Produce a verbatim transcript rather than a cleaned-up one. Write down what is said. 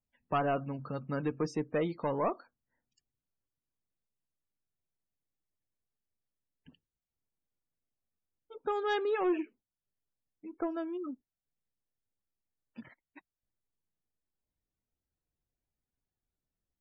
parado num canto, não. Depois você pega e coloca. Então não é miojo. Então não é miojo.